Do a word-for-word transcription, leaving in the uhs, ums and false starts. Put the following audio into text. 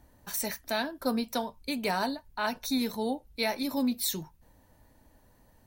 par certains comme étant égale à Akihiro et à Hiromitsu.